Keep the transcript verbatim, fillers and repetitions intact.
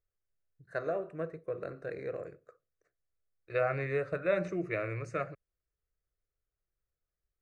خلاها اوتوماتيك ولا انت ايه رأيك؟ يعني خلينا نشوف، يعني مثلا